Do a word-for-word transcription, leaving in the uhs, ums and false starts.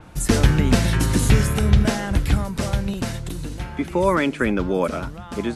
Before entering the water, it is